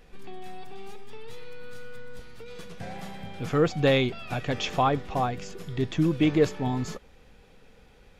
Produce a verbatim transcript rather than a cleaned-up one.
The first day I catch five pikes, the two biggest ones